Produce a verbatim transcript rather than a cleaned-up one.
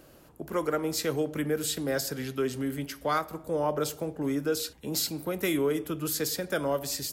O programa encerrou o primeiro semestre de dois mil e vinte e quatro com obras concluídas em cinquenta e oito dos sessenta e nove sistemas